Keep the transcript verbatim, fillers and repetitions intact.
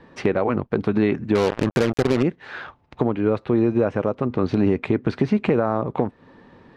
si era bueno. Entonces yo entré a intervenir, como yo ya estoy desde hace rato, entonces le dije que pues que sí, que era